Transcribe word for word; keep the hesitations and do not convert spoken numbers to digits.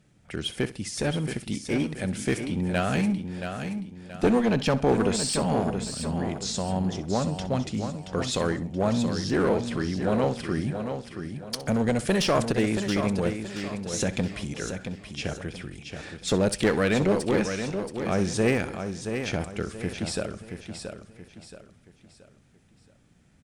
fifty-seven, fifty-eight, and fifty-nine. Then we're going to jump over to Psalms and read Psalms one twenty, or sorry, one oh three, one oh three. And we're going to finish off today's reading with Second Peter, chapter three. So let's get right into it with Isaiah, chapter fifty-seven.